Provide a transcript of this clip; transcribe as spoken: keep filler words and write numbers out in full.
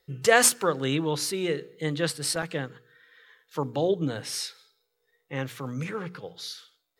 desperately, we'll see it in just a second, for boldness and for miracles.